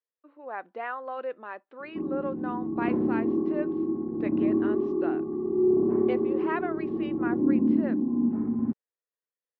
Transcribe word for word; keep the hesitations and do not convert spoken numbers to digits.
who have downloaded my three little known bite-sized tips to get unstuck. If you haven't received my free tips,